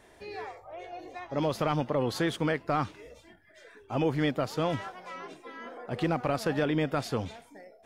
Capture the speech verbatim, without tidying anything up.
para mostrarmos para vocês como é que tá a movimentação aqui na praça de alimentação.